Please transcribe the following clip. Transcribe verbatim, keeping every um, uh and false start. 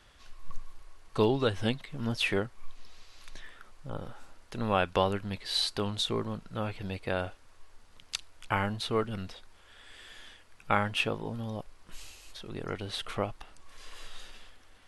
gold, I think. I'm not sure. Uh, don't know why I bothered to make a stone sword. Now I can make a iron sword and iron shovel and all that. So we'll get rid of this crap.